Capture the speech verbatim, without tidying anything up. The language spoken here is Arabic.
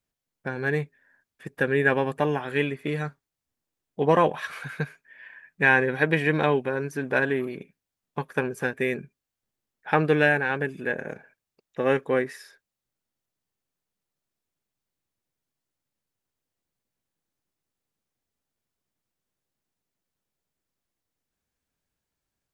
فاهماني؟ في التمرينة بقى باطلّع غِلّي فيها وباروّح. يعني باحب الgym أوي، بانزل بقى لي أكتر من سنتين، الحمد لله يعني عامل آه، تغيُّر كويس.